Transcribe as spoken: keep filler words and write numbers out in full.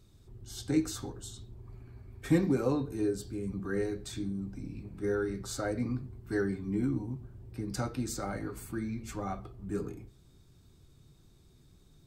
stakes horse. Pinwheel is being bred to the very exciting, very new Kentucky sire Free Drop Billy.